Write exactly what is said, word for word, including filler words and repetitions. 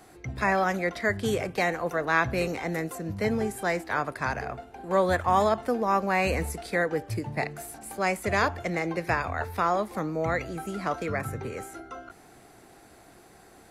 Pile on your turkey, again overlapping, and then some thinly sliced avocado. Roll it all up the long way and secure it with toothpicks. Slice it up and then devour. Follow for more easy, healthy recipes.